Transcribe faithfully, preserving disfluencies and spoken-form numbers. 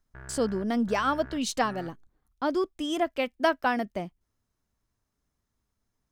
ಸೋದು ನಂಗ್ಯಾವತ್ತೂ ಇಷ್ಟ ಆಗಲ್ಲ. ಅದು ತೀರಾ ಕೆಟ್ದಾಗ್ ಕಾಣತ್ತೆ.